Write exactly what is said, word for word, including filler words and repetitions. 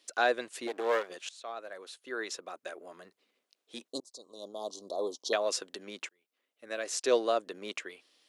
Ivan Fyodorovich saw that I was furious about that woman, he instantly imagined I was jealous of Dmitri, and that I still loved Dmitri.